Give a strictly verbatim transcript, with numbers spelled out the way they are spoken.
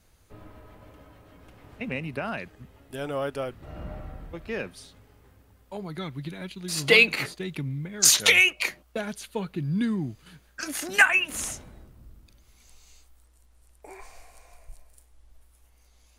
Hey man, you died. Yeah, no, I died. What gives? Oh my god, we can actually Steak! Steak America. Steak! That's fucking new. It's nice!